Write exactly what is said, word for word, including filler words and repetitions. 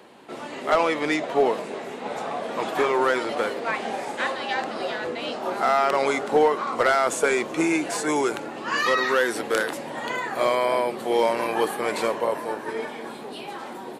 I don't even eat pork. I'm still a Razorback. I know y'all doing y'all thing. I don't eat pork, but I'll say pig suey for the Razorbacks. Oh boy, I don't know what's gonna jump off over here.